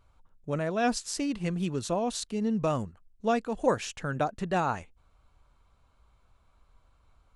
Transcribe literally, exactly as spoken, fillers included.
When I last seed him, he was all skin and bone, like a horse turned out to die.